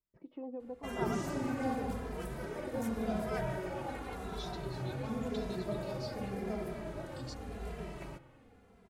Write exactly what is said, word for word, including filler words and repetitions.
que tinha um jogo da Konami.